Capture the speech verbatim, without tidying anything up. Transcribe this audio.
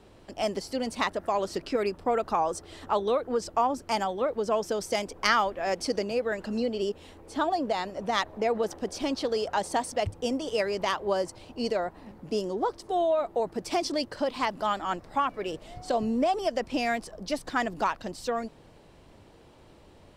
and the students had to follow security protocols. Alert was also, an alert was also sent out uh, to the neighboring community, telling them that there was potentially a suspect in the area that was either being looked for or potentially could have gone on property. So many of the parents just kind of got concerned.